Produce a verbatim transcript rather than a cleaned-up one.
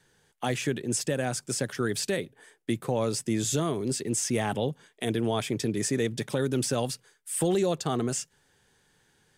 I should instead ask the Secretary of State, because these zones in Seattle and in Washington, D C, they've declared themselves fully autonomous.